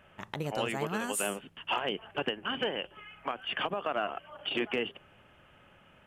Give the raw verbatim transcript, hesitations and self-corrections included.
ありがとうございます。ということでございます。はい。さて、なぜ、まあ、近場から中継して